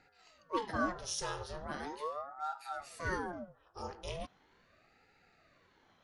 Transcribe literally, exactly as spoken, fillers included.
Record the sounds around you with your phone or any